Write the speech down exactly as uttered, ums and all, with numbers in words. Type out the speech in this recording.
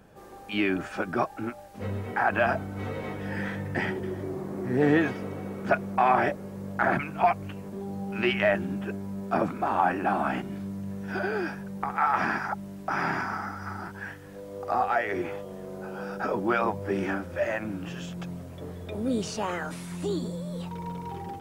You've forgotten, Ada, is that I am not the end of my line. I will be avenged. We shall see.